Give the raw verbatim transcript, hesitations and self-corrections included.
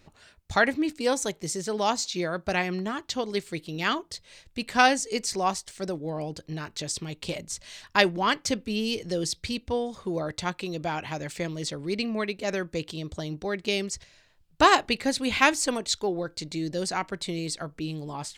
Part of me feels like this is a lost year, but I am not totally freaking out because it's lost for the world, not just my kids. I want to be those people who are talking about how their families are reading more together, baking and playing board games. But because we have so much schoolwork to do, those opportunities are being lost